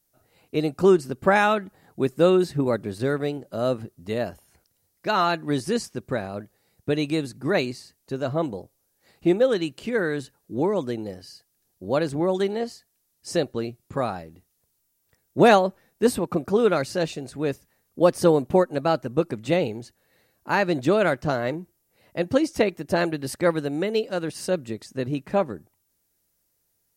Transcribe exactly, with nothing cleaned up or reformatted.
It includes the proud with those who are deserving of death. God resists the proud, but he gives grace to the humble. Humility cures worldliness. What is worldliness? Simply pride. Well, this will conclude our sessions with what's so important about the book of James. I have enjoyed our time, and please take the time to discover the many other subjects that he covered.